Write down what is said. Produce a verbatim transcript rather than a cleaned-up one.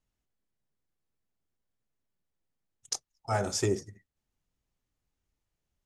Bueno, sí, sí.